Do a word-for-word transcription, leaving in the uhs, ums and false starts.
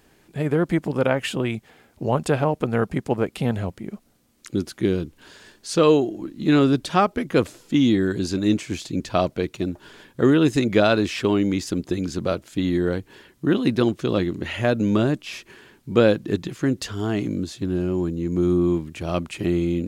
hey, there are people that actually want to help, and there are people that can help you. That's good. So, you know, the topic of fear is an interesting topic, and I really think God is showing me some things about fear. I really don't feel like I've had much, but at different times, you know, when you move, job change,